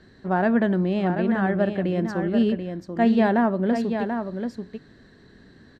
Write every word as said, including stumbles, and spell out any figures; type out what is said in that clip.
வரவிடணுமே அப்படின்னு ஆழ்வார்க்கடியான் சொல்லி கையால அவங்கள சுட்டி அவங்கள சுட்டி